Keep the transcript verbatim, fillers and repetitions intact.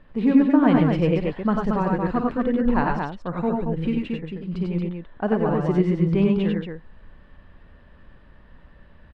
The human mind, I take it, must have either comfort in the past or hope in the future, she continued. Otherwise it is in danger.